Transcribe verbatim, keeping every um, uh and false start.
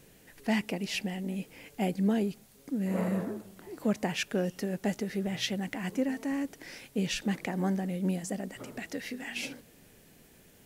Fel kell ismerni egy mai kortárs költő Petőfi versének átiratát, és meg kell mondani, hogy mi az eredeti Petőfi vers.